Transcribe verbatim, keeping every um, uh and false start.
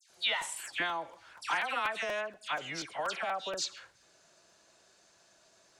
Yes. Now, I have an iPad. I've used our tablets.